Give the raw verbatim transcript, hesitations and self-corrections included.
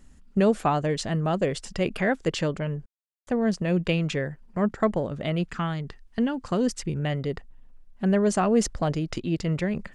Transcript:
No fathers and mothers to take care of the children. There was no danger, nor trouble of any kind, and no clothes to be mended, and there was always plenty to eat and drink.